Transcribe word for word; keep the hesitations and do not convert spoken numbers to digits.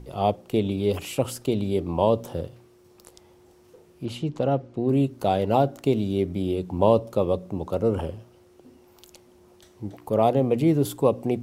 आपके लिए, हर शख्स के लिए मौत है, इसी तरह पूरी कायनात के लिए भी एक मौत का वक्त मुकर्रर है। कुरान मजीद उसको अपनी